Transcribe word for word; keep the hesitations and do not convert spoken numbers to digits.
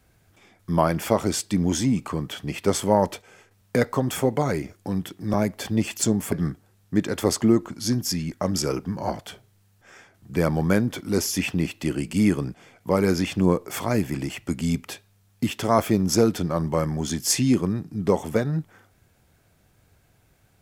Mein Fach ist die Musik und nicht das Wort. Er kommt vorbei und neigt nicht zum Verben. Mit etwas Glück sind sie am selben Ort. Der Moment lässt sich nicht dirigieren, weil er sich nur freiwillig begibt. Ich traf ihn selten an beim Musizieren, doch wenn,